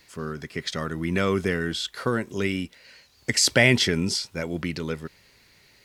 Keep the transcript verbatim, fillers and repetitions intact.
for the Kickstarter. We know there's currently expansions that will be delivered.